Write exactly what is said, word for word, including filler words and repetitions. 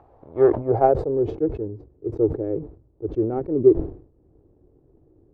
you're, you have some restrictions, it's okay, but you're not going to get